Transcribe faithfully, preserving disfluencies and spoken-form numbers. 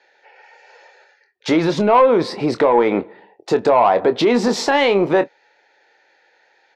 Jesus knows he's going to die, but Jesus is saying that